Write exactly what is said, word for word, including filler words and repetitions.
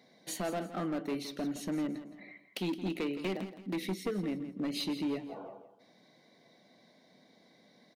pensaven el mateix pensament. Qui hi caiguera, difícilment n'eixiria.